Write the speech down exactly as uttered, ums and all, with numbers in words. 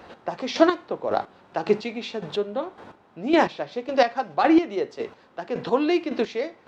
তাকে শনাক্ত করা, তাকে চিকিৎসার জন্য নিয়ে আসা। সে কিন্তু এক হাত বাড়িয়ে দিয়েছে, তাকে ধরলেই কিন্তু সে